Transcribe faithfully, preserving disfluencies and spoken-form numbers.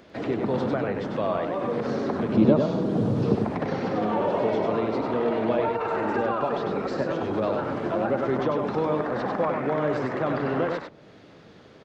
Of course, managed by Mickey Duff. Of course, believes he's going all the way and uh, boxing exceptionally well. And the referee John Coyle has quite wisely come to the rescue.